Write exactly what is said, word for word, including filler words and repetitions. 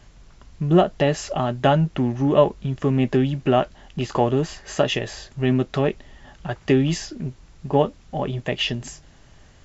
blood tests are done to rule out inflammatory blood disorders such as rheumatoid arthritis gout or infections